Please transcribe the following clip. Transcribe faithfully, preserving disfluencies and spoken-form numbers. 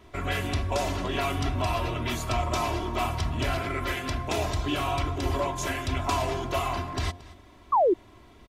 Järven pohjan valmista rauta, järven pohjaan uroksen hauta.